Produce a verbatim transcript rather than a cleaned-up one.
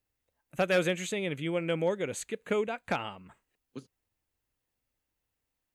I thought that was interesting, and if you want to know more, go to skip co dot com.